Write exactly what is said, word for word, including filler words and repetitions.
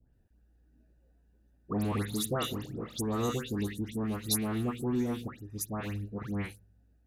Como resultado, los jugadores del equipo nacional no podían participar en el torneo.